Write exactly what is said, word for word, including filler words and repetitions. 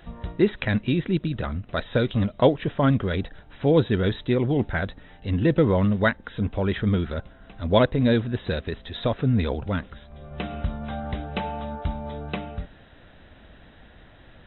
This can easily be done by soaking an ultrafine grade four zero steel wool pad in Liberon wax and polish remover and wiping over the surface to soften the old wax.